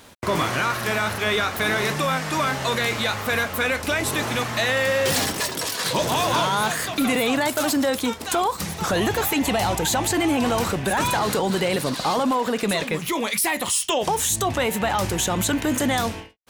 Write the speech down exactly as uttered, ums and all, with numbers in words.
Kom maar, achter, achter, ja, verder, ja, door, door. Oké, okay, ja, verder, verder, klein stukje nog. En... Ho, ho, ho. Ach, iedereen rijdt wel eens een deukje, toch? Gelukkig vind je bij Auto Samson in Hengelo gebruikte auto-onderdelen van alle mogelijke merken. Jongen, jongen, ik zei toch stop? Of stop even bij autosamson punt n l.